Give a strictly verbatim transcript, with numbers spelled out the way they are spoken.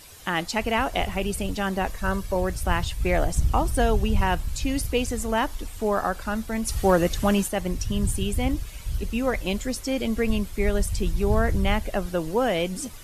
Uh, check it out at HeidiSt.John.com forward slash fearless. Also, we have two spaces left for our conference for the twenty seventeen season. If you are interested in bringing Fearless to your neck of the woods,